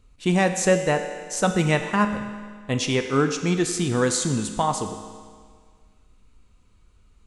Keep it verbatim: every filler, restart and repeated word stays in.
She had said that something had happened, and she had urged me to see her as soon as possible.